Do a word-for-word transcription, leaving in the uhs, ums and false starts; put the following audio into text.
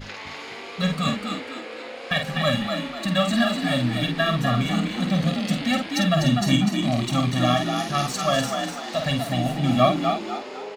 Đơn cử tại thứ bảy, trận đấu sẽ được hành Việt Nam và Mỹ được tường thuật trực tiếp trên màn hình chính của trường thể thao Times Square tại thành phố New York.